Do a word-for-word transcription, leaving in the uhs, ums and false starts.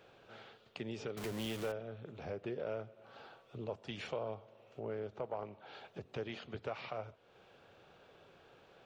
الكنيسة الجميلة الهادئة اللطيفة، وطبعا التاريخ بتاعها